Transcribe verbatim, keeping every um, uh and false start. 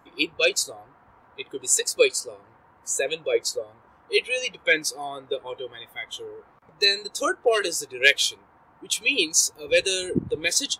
be eight bytes long, it could be six bytes long, seven bytes long. It really depends on the auto manufacturer. Then the third part is the direction, which means uh, whether the message